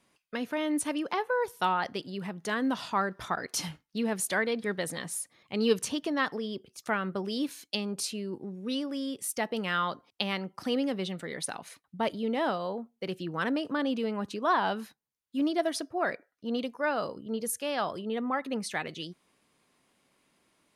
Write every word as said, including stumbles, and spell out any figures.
My friends, have you ever thought that you have done the hard part? You have started your business and you have taken that leap from belief into really stepping out and claiming a vision for yourself. But you know that if you want to make money doing what you love, you need other support. You need to grow. You need to scale. You need a marketing strategy.